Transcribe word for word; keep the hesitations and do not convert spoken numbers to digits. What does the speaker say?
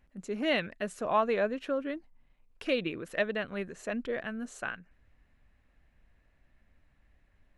And to him, as to all the other children, Katie was evidently the center and the sun.